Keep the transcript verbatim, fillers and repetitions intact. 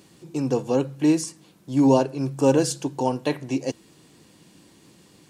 In the workplace, you are encouraged to contact the